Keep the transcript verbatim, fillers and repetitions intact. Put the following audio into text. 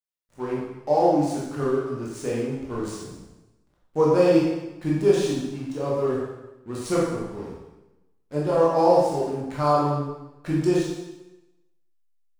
Break always occur in the same person, for they condition each other reciprocally, and are also in common condition